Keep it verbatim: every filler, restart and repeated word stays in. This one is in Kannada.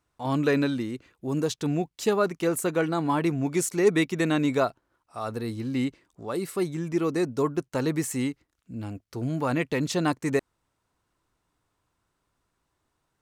ಆನ್ಲೈನಲ್ಲಿ ಒಂದಷ್ಟ್ ಮುಖ್ಯವಾದ್ ಕೆಲ್ಸಗಳ್ನ ಮಾಡಿ ಮುಗಿಸ್ಲೇಬೇಕಿದೆ ನಾನೀಗ, ಆದ್ರೆ ಇಲ್ಲಿ ವೈಫೈ ಇಲ್ದಿರೋದೇ ದೊಡ್ಡ್ ತಲೆಬಿಸಿ. ನಂಗ್ ತುಂಬಾನೇ ಟೆನ್ಷನ್ ಆಗ್ತಿದೆ.